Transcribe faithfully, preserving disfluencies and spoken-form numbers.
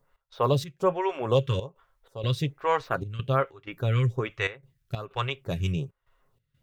চলচ্চিত্ৰবোৰো মূলতঃ চলচ্চিত্ৰৰ স্বাধীনতাৰ অধিকাৰৰ সৈতে কাল্পনিক কাহিনী।